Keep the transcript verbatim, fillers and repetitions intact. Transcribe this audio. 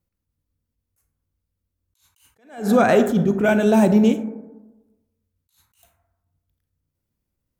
Kana zuwa aiki duk ranar Lahadi ne?